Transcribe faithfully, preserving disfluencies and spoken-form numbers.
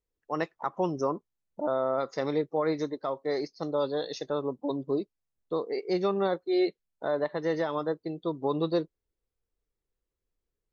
অনেক আপনজন। ফ্যামিলির পরেই যদি কাউকে স্থান দেওয়া যায় সেটা হলো বন্ধুই। তো এ- এই জন্য আর কি আহ, দেখা যায় যে আমাদের কিন্তু বন্ধুদের